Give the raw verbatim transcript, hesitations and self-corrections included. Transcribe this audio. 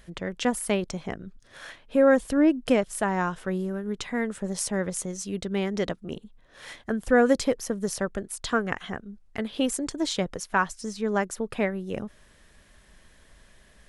Just say to him, 'Here are three gifts I offer you in return for the services you demanded of me,' and throw the tips of the serpent's tongue at him, and hasten to the ship as fast as your legs will carry you."